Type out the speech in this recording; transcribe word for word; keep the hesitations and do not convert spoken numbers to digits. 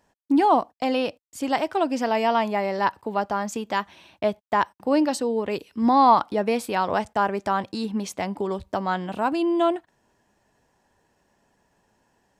Joo, eli sillä ekologisella jalanjäljellä kuvataan sitä, että kuinka suuri maa- ja vesialue tarvitaan ihmisten kuluttaman ravinnon,